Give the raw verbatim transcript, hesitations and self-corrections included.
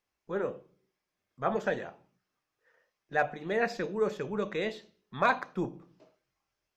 Bueno, vamos allá. La primera seguro, seguro que es Maktub.